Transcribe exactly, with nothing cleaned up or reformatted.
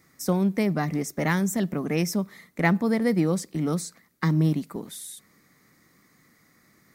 Sonte, Barrio Esperanza, El Progreso, Gran Poder de Dios y Los Américos.